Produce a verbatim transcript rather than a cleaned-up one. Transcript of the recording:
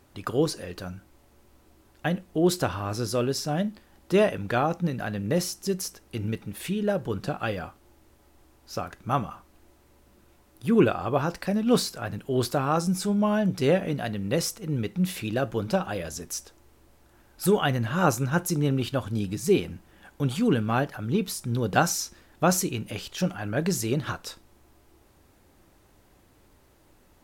Die Großeltern. Ein Osterhase soll es sein, der im Garten in einem Nest sitzt, inmitten vieler bunter Eier, sagt Mama. Jule aber hat keine Lust, einen Osterhasen zu malen, der in einem Nest inmitten vieler bunter Eier sitzt. So einen Hasen hat sie nämlich noch nie gesehen, und Jule malt am liebsten nur das, was sie in echt schon einmal gesehen hat.